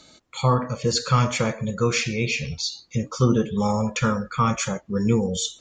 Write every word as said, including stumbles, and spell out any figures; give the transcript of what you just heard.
Part of his contract negotiations included long-term contract renewals